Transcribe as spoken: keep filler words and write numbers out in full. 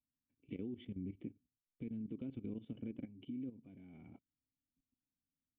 le huyen, ¿viste? Pero en tu caso, que vos sos re tranquilo para,